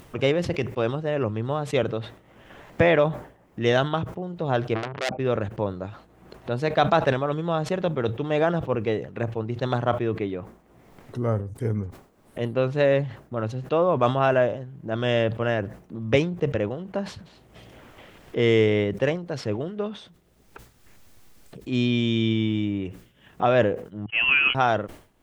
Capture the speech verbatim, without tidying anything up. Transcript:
Porque hay veces que podemos tener los mismos aciertos, pero le dan más puntos al que más rápido responda. Entonces, capaz tenemos los mismos aciertos, pero tú me ganas porque respondiste más rápido que yo. Claro, entiendo. Entonces, bueno, eso es todo. Vamos a la, dame poner veinte preguntas, eh, treinta segundos. Y, a ver, voy a bajar